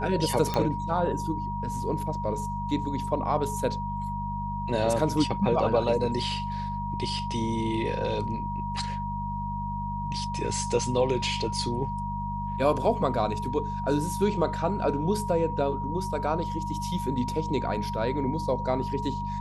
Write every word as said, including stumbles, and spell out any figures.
Alter, das, das Potenzial halt... ist wirklich, es ist unfassbar. Das geht wirklich von A bis Z. Ja, das kannst du ich habe halt aber leider nicht, nicht die, ähm, nicht das, das Knowledge dazu. Ja, aber braucht man gar nicht. Du, also es ist wirklich, man kann, also du musst da, da, du musst da gar nicht richtig tief in die Technik einsteigen und du musst auch gar nicht richtig